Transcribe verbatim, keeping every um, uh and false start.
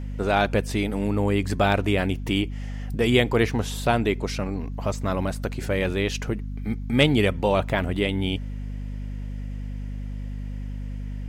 az Alpecin Uno X Bardiani T, de ilyenkor, és most szándékosan használom ezt a kifejezést, hogy mennyire Balkán, hogy ennyi